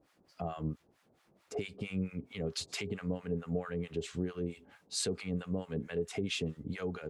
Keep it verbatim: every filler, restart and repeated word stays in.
um, taking, you know, taking a moment in the morning and just really soaking in the moment, meditation, yoga,